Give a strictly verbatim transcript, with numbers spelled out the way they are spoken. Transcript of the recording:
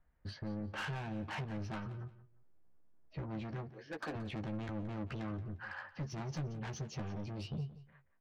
就是太太那啥了。就我觉得我是个人觉得没有没有必要的，就只要证明它是假的就行。